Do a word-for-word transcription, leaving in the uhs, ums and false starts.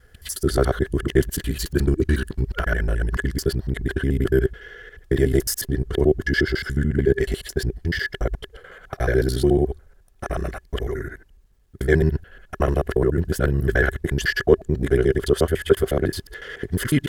der jetzt den tropischen Schwüle ächzenden Stadt, also Anatol. Wenn Anatol bis einem Werk in Schotten die Gerichtsverfahren ist, entflieht